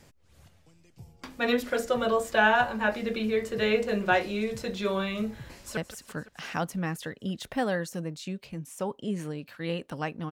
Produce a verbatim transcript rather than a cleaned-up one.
My name is Crystal Middlestat. I'm happy to be here today to invite you to join tips for how to master each pillar so that you can so easily create the like, know,